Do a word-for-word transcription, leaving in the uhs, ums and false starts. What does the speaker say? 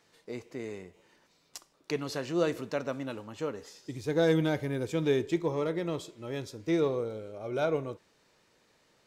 este, que nos ayuda a disfrutar también a los mayores. Y quizá acá hay una generación de chicos ahora que no, no habían sentido eh, hablar o no